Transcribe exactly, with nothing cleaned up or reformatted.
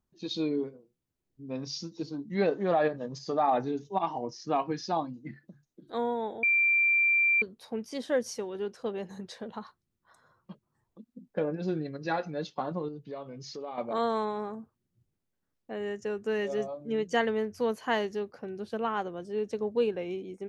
就是能吃，就是越越来越能吃辣了，就是辣好吃啊，会上瘾。哦，从记事儿起我就特别能吃辣。可能就是你们家庭的传统是比较能吃辣的。嗯，呃，就对，就因为呃，家里面做菜就可能都是辣的吧，就是这个味蕾已经